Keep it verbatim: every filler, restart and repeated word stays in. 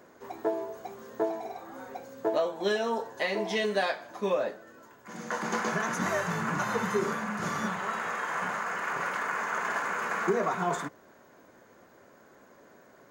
A little engine that could. That's it. Nothing to it. We have a house.